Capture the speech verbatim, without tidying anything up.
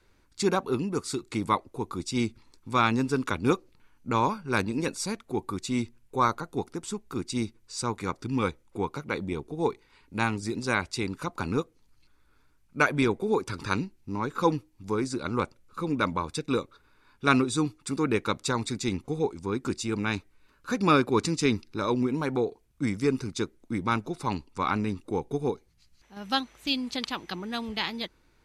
chưa đáp ứng được sự kỳ vọng của cử tri và nhân dân cả nước. Đó là những nhận xét của cử tri qua các cuộc tiếp xúc cử tri sau kỳ họp thứ mười của các đại biểu Quốc hội đang diễn ra trên khắp cả nước. Đại biểu Quốc hội thẳng thắn nói không với dự án luật không đảm bảo chất lượng là nội dung chúng tôi đề cập trong chương trình Quốc hội với cử tri hôm nay. Khách mời của chương trình là ông Nguyễn Mai Bộ, Ủy viên Thường trực Ủy ban Quốc phòng và An ninh của Quốc hội. À, vâng, xin trân trọng cảm ơn ông đã nhận